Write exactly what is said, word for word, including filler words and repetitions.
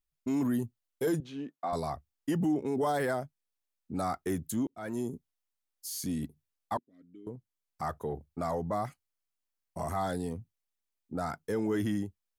nri eji ala ibu ngwaahịa na etu anyị si akwado akụ na ụba ọha anyị na-enweghị